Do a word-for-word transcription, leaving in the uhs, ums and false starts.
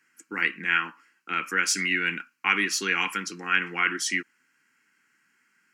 right now uh, for S M U, and obviously offensive line and wide receiver.